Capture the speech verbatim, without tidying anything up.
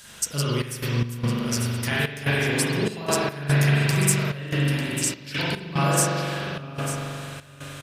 Also jetzt also keine, keine großen Hochhäuser, keine, keine Glitzerwellen, keine Shoppingmalls.